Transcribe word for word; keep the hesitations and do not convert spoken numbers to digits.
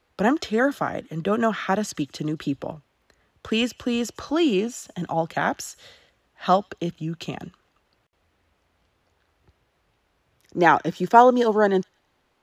but I'm terrified and don't know how to speak to new people. Please, please, please, in all caps, help if you can. Now, if you follow me over on